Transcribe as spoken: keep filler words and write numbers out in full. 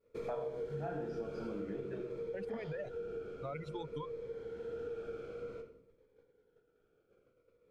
Caralho, esse final de semana bem tempo. A gente tem uma ideia. Na hora que a gente voltou,